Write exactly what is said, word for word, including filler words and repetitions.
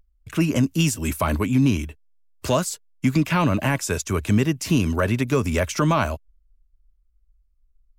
quickly and easily find what you need. Plus, you can count on access to a committed team ready to go the extra mile